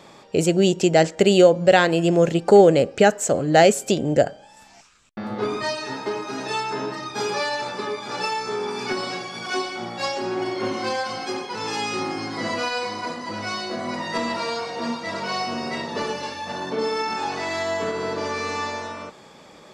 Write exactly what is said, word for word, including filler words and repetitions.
eseguiti dal trio brani di Morricone, Piazzolla e Sting.